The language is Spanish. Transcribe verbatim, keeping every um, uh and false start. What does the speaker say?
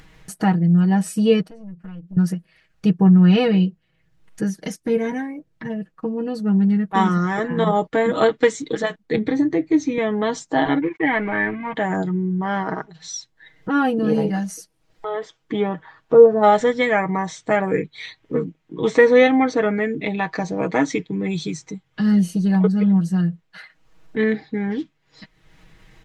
más tarde, no a las siete sino por ahí, no sé, tipo nueve. Entonces, esperar a ver, a ver cómo nos va mañana con ese Ah, plan. no, pero ah, pues, sí, o sea, ten presente que si es más tarde se van a demorar más. Ay, no Y ahí digas. más peor, pues o sea, vas a llegar más tarde. U- Ustedes hoy almorzaron en, en la casa, ¿verdad? Sí, tú me dijiste. Ay, sí, llegamos a almorzar. Ujú.